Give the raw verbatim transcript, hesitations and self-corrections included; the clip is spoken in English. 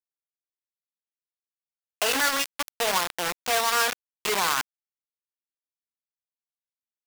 Amarie was born in Tehran, Iran.